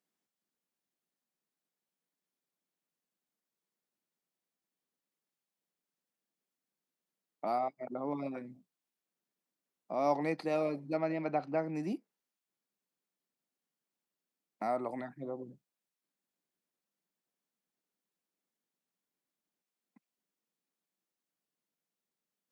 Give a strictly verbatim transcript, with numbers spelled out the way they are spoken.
اه اللي هو اه اغنية اللي هو الزمن ياما دغدغني دي. اه الاغنية حلوة برضه.